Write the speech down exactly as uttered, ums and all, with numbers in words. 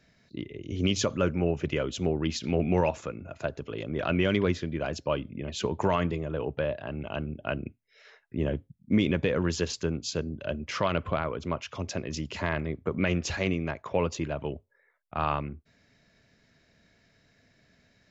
he needs to upload more videos more recent, more more often, effectively. And the and the only way he's going to do that is by, you know, sort of grinding a little bit and and and you know, meeting a bit of resistance and and trying to put out as much content as he can, but maintaining that quality level. Um,